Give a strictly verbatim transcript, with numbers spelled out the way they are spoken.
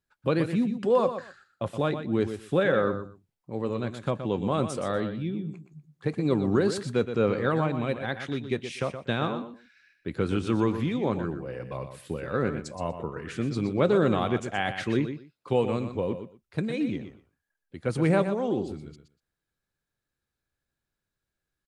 But if you book a flight with Flair over the next couple of months, are you taking a risk that the airline might actually get shut down? Because there's a review underway about Flair and its operations and whether or not it's actually, quote unquote, Canadian. Because we have rules in this